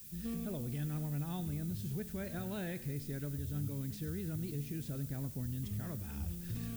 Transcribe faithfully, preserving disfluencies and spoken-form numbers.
Hello again, I'm Norman Olney, and this is Which Way L A, K C R W's ongoing series on the issues Southern Californians care about.